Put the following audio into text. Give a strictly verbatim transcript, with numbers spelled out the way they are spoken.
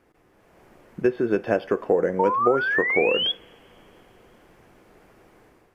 This is a test recording with VoiceRecord.